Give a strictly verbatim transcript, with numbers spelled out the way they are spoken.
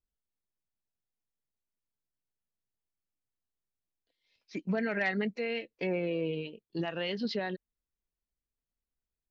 Sí, bueno, realmente eh, las redes sociales